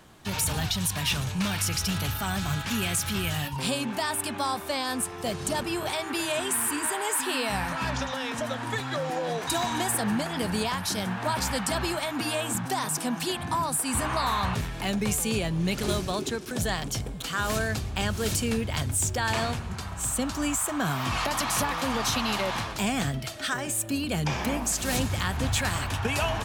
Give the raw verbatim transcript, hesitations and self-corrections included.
Rip Selection Special, March sixteenth at five on E S P N. Hey, basketball fans, the W N B A season is here. Drives the lane for the finger roll. Don't miss a minute of the action. Watch the W N B A's best compete all season long. N B C and Michelob Ultra present power, amplitude, and style. Simply Simone. That's exactly what she needed. And high speed and big strength at the track. The